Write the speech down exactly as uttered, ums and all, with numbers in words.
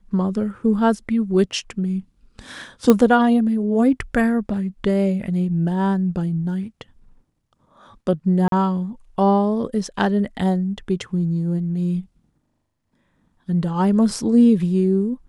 mother, who has bewitched me, so that I am a white bear by day and a man by night. But now all is at an end between you and me, and I must leave you